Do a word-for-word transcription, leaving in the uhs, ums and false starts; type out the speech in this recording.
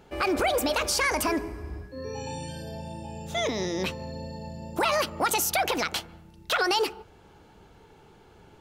And brings me that charlatan. Hmm. Well, what a stroke of luck. Come on then.